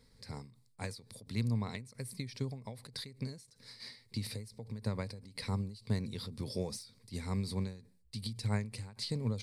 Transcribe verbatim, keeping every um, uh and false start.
haben. Also Problem Nummer eins, als die Störung aufgetreten ist, die Facebook-Mitarbeiter, die kamen nicht mehr in ihre Büros. Die haben so eine digitalen Kärtchen oder